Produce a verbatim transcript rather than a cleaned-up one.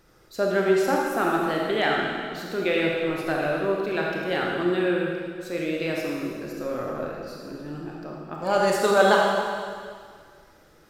Så hade de ju satt samma tejp igen. Och så tog jag ju upp någon ställe och då åkte ju lacket igen. Och nu så är det ju det som det står genom ett då. Ja, det är stora lapp.